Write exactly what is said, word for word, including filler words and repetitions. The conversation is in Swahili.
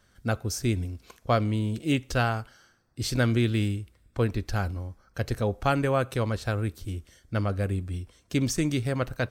na kusini kwa mita ishirini na mbili nukta tano katika upande wake wa mashariki na magharibi. Kimsingi hema takatifu